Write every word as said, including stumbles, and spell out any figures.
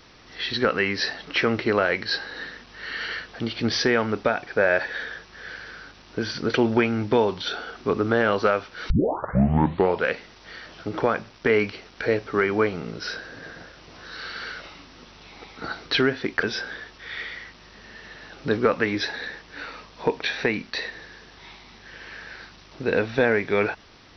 she's got these chunky legs, and you can see on the back there there's little wing buds, but the males have a body and quite big papery wings. Terrific, because they've got these hooked feet that are very good.